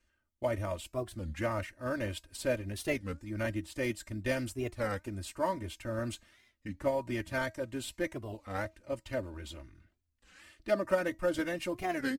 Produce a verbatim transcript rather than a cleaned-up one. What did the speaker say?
White House spokesman Josh Earnest said in a statement the United States condemns the attack in the strongest terms. He called the attack a despicable act of terrorism. Democratic presidential candidate